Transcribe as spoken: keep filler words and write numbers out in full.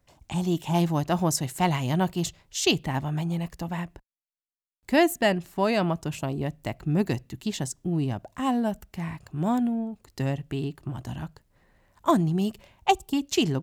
Elég hely volt ahhoz, hogy felálljanak, és sétálva menjenek tovább. Közben folyamatosan jöttek mögöttük is az újabb állatkák, manók, törpék, madarak. Anni még egy-két csillogó